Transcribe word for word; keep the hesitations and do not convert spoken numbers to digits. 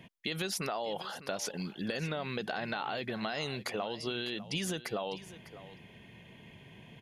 Wir wissen auch, dass in Ländern mit einer allgemeinen Klausel diese Klausel